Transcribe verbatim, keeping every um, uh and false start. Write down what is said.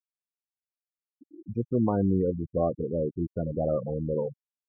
just remind me of the thought that like we kind of got our own little